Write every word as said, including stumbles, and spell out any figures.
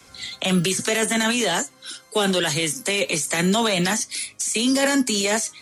en vísperas de Navidad, cuando la gente está en novenas, sin garantías,